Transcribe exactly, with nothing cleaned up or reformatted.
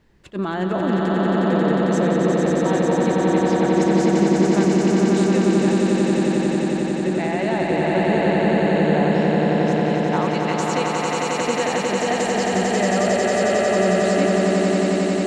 Det er meget alvorligt. Øh, altså, det er meget alvorligt, faktisk. Det vil sige, at nogle gange kan man styre, hvem er jeg, eller hvad hedder jeg, eller sådan en dagligdags ting. Og det der er fantastisk, det er jo, at jeg så får noget musik,